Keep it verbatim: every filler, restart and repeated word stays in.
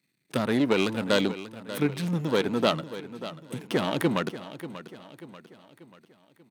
തറയിൽ വെള്ളം കണ്ടാലും ഫ്രിഡ്ജിൽ നിന്ന് വരുന്നതാണ്. എനിക്ക് ആകെ മടുത്തു.